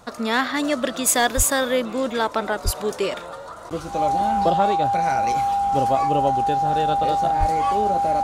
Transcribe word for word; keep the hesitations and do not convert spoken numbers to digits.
hanya berkisar seribu delapan ratus butir. Terus telurnya per hari kah? Per hari. Berapa berapa butir sehari rata-rata? Sehari itu rata-rata